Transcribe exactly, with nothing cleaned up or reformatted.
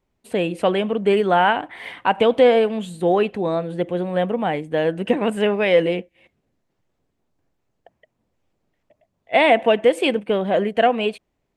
sei, só lembro dele lá até eu ter uns oito anos, depois eu não lembro mais da- do que aconteceu com ele. É, pode ter sido, porque eu literalmente